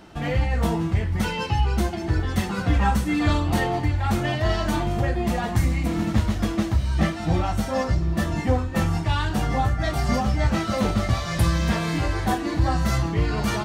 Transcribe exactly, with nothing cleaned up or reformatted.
Pero jefe, la inspiración de mi carrera fue de allí. De corazón yo les canto a pecho abierto. Nací en Calima, pero